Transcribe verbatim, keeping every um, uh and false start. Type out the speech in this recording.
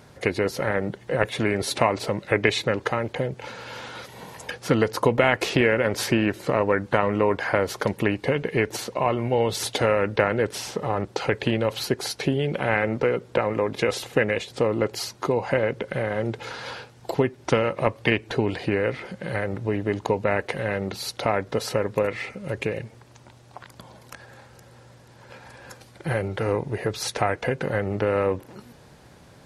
packages and actually install some additional content. So let's go back here and see if our download has completed. It's almost uh, done. It's on thirteen of sixteen, and the download just finished. So let's go ahead and quit the update tool here, and we will go back and start the server again. And uh, we have started, and uh,